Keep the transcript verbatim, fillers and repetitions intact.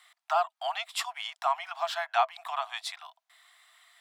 তার অনেক ছবি তামিল ভাষায় ডাবিং করা হয়েছিল।